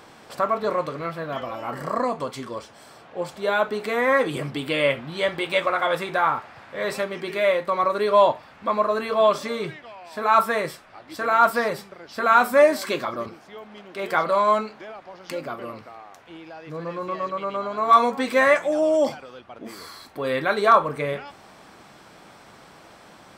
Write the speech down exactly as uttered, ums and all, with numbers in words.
Está el partido roto, que no sé la palabra. Roto, chicos. Hostia, Piqué. Bien, Piqué. Bien, Piqué con la cabecita. Ese es mi Piqué. Toma, Rodrigo. Vamos, Rodrigo. Sí. Se la haces. Se la haces. Se la haces. Qué cabrón. Qué cabrón. Qué cabrón. No, no, no, no, no, no, no, no, no. Vamos, Piqué. Uh. Uf, pues la ha liado porque...